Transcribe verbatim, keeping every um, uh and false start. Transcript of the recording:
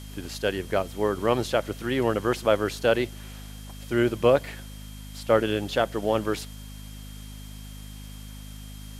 through the study of God's Word. Romans chapter three, we're in a verse-by-verse study through the book. Started in chapter one, verse